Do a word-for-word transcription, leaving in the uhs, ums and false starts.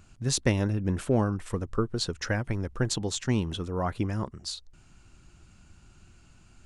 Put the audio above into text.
This band had been formed for the purpose of trapping the principal streams of the Rocky Mountains.